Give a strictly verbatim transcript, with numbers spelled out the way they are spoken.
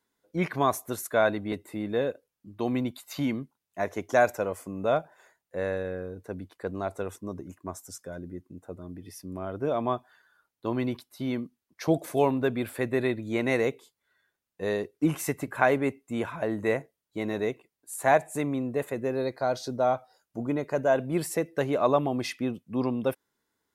ilk Masters galibiyetiyle Dominic Thiem erkekler tarafında, e, tabii ki kadınlar tarafında da ilk Masters galibiyetini tadan bir isim vardı ama Dominic Thiem çok formda bir Federer'i yenerek, e, ilk seti kaybettiği halde yenerek, sert zeminde Federer'e karşı da bugüne kadar bir set dahi alamamış bir durumda